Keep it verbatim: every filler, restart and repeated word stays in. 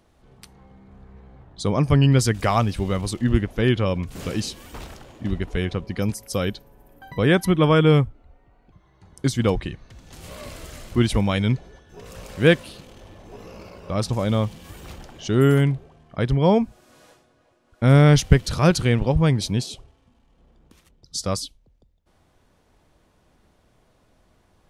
So, am Anfang ging das ja gar nicht, wo wir einfach so übel gefailt haben. Oder ich übel gefailt habe die ganze Zeit. Aber jetzt mittlerweile ist wieder okay. Würde ich mal meinen. Weg. Da ist noch einer. Schön. Itemraum. Äh, Spektraltränen brauchen wir eigentlich nicht. Was ist das?